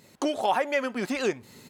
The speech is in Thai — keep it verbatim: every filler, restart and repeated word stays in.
กูขอให้เมียมึงไปอยู่ที่อื่น